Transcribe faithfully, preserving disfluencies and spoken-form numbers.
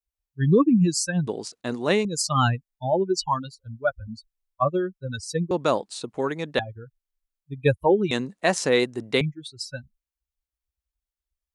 Removing his sandals and laying aside all of his harness and weapons other than a single belt supporting a dagger, the Gatholian essayed the dangerous ascent.